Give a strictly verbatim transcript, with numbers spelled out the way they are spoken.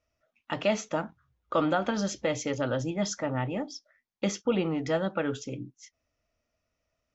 Aquesta, com d'altres espècies a les Illes Canàries, és pol·linitzada per ocells.